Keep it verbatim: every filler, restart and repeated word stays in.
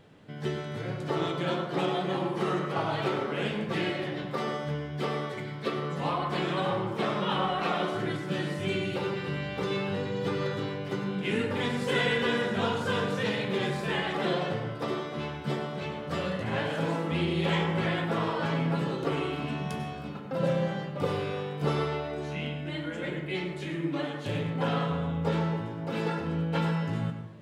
Grandma got run over by a reindeer, walking home from our house Christmas Eve. You can say there's no such thing as Santa, but as for me and Grandma, I believe she'd been drinking too much and now